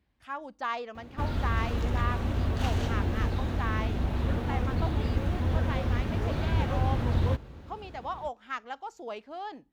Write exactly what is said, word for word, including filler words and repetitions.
เข้าใจแต่มันเข้าใจเวลาผู้หญิงอกหักอ่ะเข้าใจแต่มันต้องดีเข้าใจไหมไม่ใช่แย่ลงเขามีแต่ว่าอกหักแล้วก็สวยขึ้น